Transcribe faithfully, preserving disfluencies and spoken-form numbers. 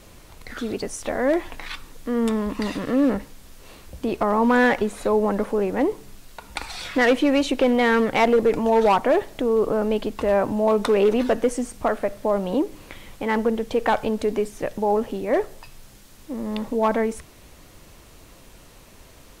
Give it a stir. Mm, mm, mm, mm. The aroma is so wonderful even. Now if you wish, you can um, add a little bit more water to uh, make it uh, more gravy, but this is perfect for me. And I'm going to take out into this uh, bowl here. Mm, water is